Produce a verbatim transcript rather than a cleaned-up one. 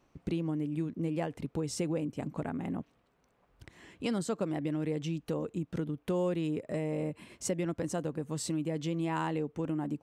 primo, negli, negli altri poi seguenti ancora meno. Io non so come abbiano reagito i produttori, eh, se abbiano pensato che fosse un'idea geniale oppure una di